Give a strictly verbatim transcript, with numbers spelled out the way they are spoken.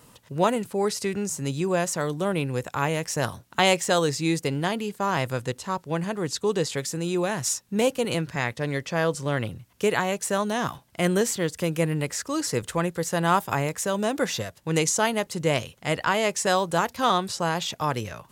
One in four students in the U S are learning with I X L. I X L is used in ninety-five of the top one hundred school districts in the U S. Make an impact on your child's learning. Get I X L now. And listeners can get an exclusive twenty percent off I X L membership when they sign up today at I X L dot com slash audio.